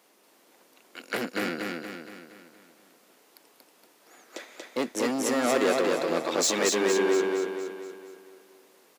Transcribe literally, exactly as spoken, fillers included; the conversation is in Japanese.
え全然ありやと思う。なんか始める